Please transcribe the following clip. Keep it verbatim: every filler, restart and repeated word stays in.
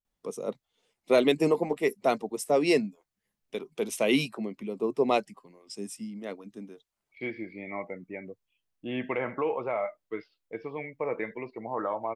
pasar. Realmente uno como que tampoco está viendo, pero, pero está ahí como en piloto automático, no sé si me hago entender. Sí, sí, sí, no, te entiendo. Y por ejemplo, o sea, pues estos son pasatiempos los que hemos hablado más